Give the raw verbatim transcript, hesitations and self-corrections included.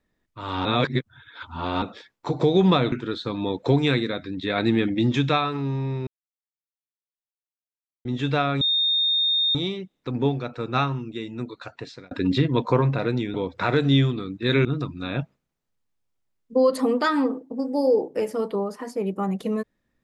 아, 그- 아, 그, 그것 말고 들어서 뭐 공약이라든지 아니면 민주당, 민주당이 또 뭔가 더 나은 게 있는 것 같아서라든지 뭐 그런 다른 이유, 뭐 다른 이유는 예를는 없나요? 뭐 정당 후보에서도 사실 이번에 김문수